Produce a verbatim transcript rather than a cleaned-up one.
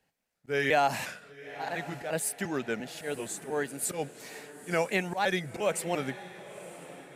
They, uh, I think we've got to steward them and share those stories. And so, you know, in writing books, one of the